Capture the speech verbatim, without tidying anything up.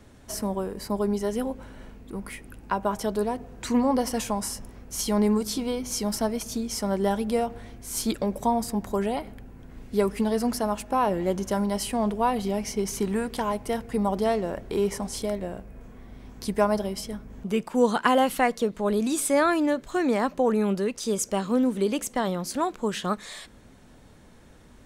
sont, re, sont remises à zéro. Donc à partir de là, tout le monde a sa chance. Si on est motivé, si on s'investit, si on a de la rigueur, si on croit en son projet, il n'y a aucune raison que ça ne marche pas. La détermination en droit, je dirais que c'est le caractère primordial et essentiel qui permet de réussir. Des cours à la fac pour les lycéens, une première pour Lyon deux qui espère renouveler l'expérience l'an prochain.